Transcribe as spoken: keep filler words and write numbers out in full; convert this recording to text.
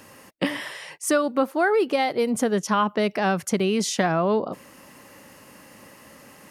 So before we get into the topic of today's show,